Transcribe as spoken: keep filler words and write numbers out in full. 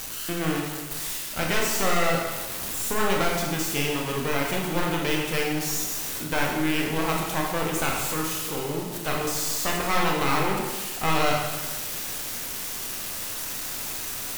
I guess uh, throwing it back to this game a little bit, I think one of the main things that we will have to talk about is that first goal that was somehow allowed. Uh,